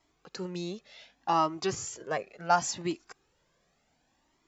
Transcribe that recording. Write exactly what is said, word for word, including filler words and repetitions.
to me um just like last week